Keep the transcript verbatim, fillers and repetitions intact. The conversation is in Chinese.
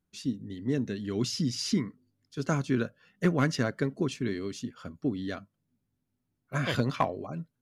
戏里面的游戏性，就是大家觉得哎，玩起来跟过去的游戏很不一样，啊，很好玩。